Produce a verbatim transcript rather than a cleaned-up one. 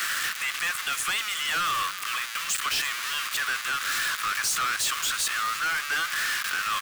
des pertes de vingt milliards pour les douze prochains mois au Canada en restauration. Ça, c'est en un an. Alors,